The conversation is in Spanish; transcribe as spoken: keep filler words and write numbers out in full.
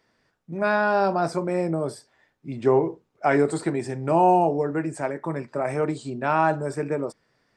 Ah, más o menos. Y yo, hay otros que me dicen, no, Wolverine sale con el traje original, no es el de los